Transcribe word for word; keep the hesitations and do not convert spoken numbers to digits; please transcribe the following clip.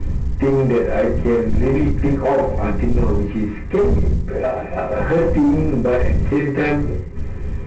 thing that I can really think of until now, which is can be uh, hurting, but at the same time